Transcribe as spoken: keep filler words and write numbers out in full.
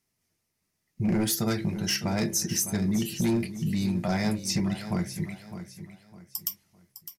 In Österreich und der Schweiz ist der Milchling wie in Bayern ziemlich häufig.